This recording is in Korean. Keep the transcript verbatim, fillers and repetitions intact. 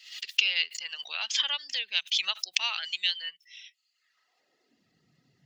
어떻게 되는 거야? 사람들 그냥 비 맞고 봐? 아니면은